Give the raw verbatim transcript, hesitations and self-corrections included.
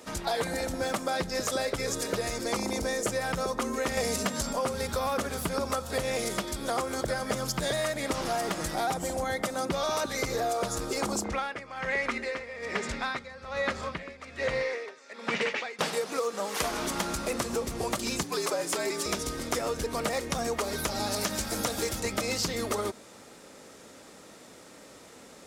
I remember just like yesterday. Many men say I know good rain. Only God will feel my pain. Now look at me, I'm standing on my feet. I've been working on godly hours. It was planning my rainy days. I get lawyers for many days. And with the fight, they blow no time. And the monkeys play by sizes. Girls, they connect my Wi-Fi. And then they take this shit work.